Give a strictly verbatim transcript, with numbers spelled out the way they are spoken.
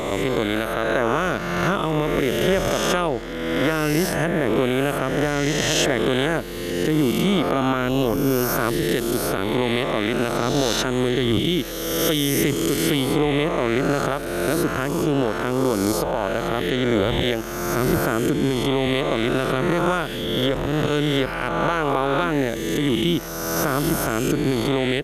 ตัวนี้นะครับแต่ว่าถ้าเอามาเปรียบเทียบกับเจ้ายาริสแฮชแบ็กตัวนี้นะครับยาริสแฮชแบ็กตัวนี้จะอยู่ที่ประมาณโหมดเมือง สามสิบเจ็ดจุดสาม กิโลเมตรต่อลิตรนะครับโหมดชานเมืองจะอยู่ที่ สี่สิบจุดสี่ กิโลเมตรต่อลิตรนะครับและสุดท้ายก็คือโหมดทางด่วนหรือสปอร์ตนะครับจะเหลือเพียง สามสิบสามจุดหนึ่ง กิโลเมตรต่อลิตรนะครับเรียกว่าเหยียบเพลินเหยียบอัดบ้างเบาบ้างเนี่ยจะอยู่ที่ สามสิบสามจุดหนึ่ง กิโลเมตร